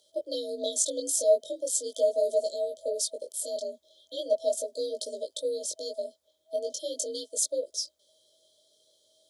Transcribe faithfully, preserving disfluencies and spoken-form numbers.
But now Master Monceux pompously gave over the Arab horse with its saddle, and the purse of gold to the victorious beggar, and then turned to leave the sport.